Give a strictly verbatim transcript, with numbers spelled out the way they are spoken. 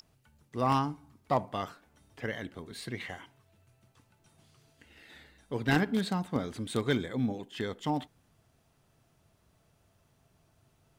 Lá dabbach tar elpa sricha. Och dan het New South Wales om so gele om moort je trant